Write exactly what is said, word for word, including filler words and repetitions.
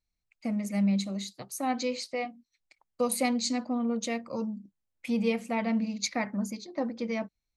temizlemeye çalıştım. Sadece işte dosyanın içine konulacak o P D F'lerden bilgi çıkartması için tabii ki de yap